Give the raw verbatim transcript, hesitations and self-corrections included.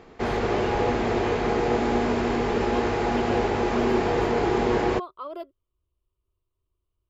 ಅವರ